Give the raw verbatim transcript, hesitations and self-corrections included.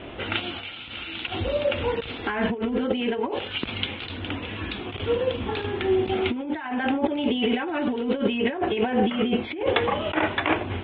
আর হলুদও দিয়ে দেবো, নুনটা আন্দাজ মতনই দিয়ে দিলাম, আর হলুদও দিয়ে দিলাম। এবার দিয়ে দিচ্ছি